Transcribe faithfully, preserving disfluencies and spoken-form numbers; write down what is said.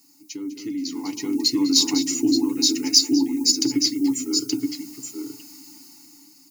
Joe Kelly's right. Joe was not a straightforward, not a stressful audience, typically preferred. Typically preferred.